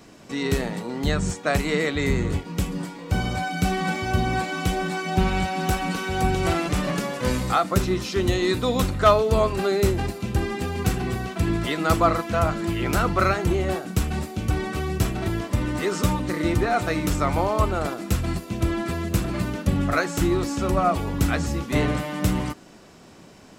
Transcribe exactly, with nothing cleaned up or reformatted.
Не старели. А по Чечне идут колонны, и на бортах, и на броне везут ребята из ОМОНа Россию славу о себе.